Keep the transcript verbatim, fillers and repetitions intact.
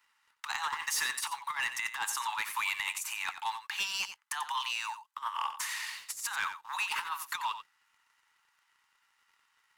Well, Henderson and Tom Grenadine, that's on the way for you next here on P W R. So, we have got